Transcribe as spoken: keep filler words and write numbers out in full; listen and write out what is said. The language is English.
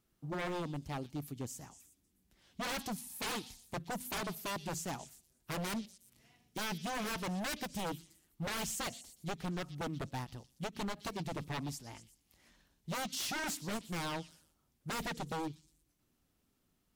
warrior mentality for yourself. You have to fight the good fight of faith yourself. Amen? If you have a negative mindset, you cannot win the battle. You cannot get into the promised land. You choose right now whether to be